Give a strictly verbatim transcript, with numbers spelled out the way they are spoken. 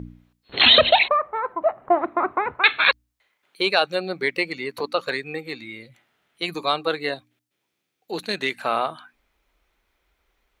एक आदमी अपने बेटे के लिए तोता खरीदने के लिए एक दुकान पर गया। उसने देखा